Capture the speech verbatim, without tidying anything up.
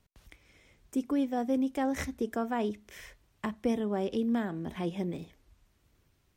Digwyddodd i ni gael ychydig o faip a berwai ein mam rhai hynny.